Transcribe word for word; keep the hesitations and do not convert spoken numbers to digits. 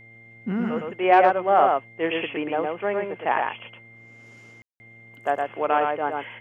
Mm. Supposed to be out of love. There should be no strings attached. That's what I've done.